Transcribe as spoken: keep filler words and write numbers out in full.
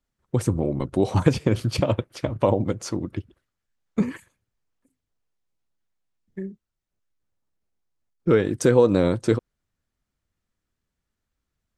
为什么我们不花钱叫人家帮我们处理？对，最后呢，最后